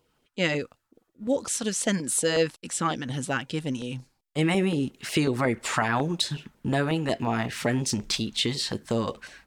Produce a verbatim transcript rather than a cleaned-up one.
You know, what sort of sense of excitement has that given you? It made me feel very proud knowing that my friends and teachers had thought